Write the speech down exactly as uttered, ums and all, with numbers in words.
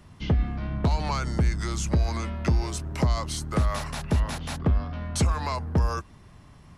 All my niggas wanna do is pop style. Turn my bird